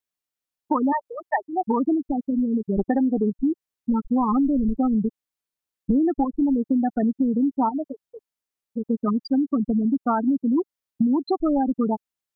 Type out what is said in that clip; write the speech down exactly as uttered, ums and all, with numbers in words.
పొలాల్లో తగిన భోజన సౌకర్యాలు దొరకడం గురించి నాకు ఆందోళనగా ఉంది. నీళ్ల పోషణ లేకుండా పనిచేయడం చాలా కష్టం. గత సంవత్సరం కొంతమంది కార్మికులు మూర్ఛపోయారు కూడా.